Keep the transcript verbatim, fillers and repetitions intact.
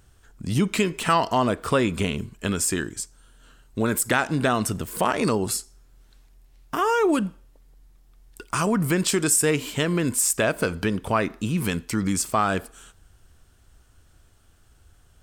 You can count on a Klay game in a series. When it's gotten down to the finals, I would I would venture to say him and Steph have been quite even through these five.